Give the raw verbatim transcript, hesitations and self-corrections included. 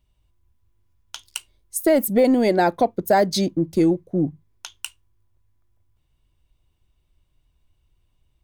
Steeti Benue na-akọpụta ji nke ukwuu.